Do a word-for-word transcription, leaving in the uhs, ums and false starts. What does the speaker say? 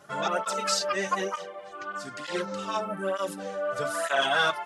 audition to be a part of the Fab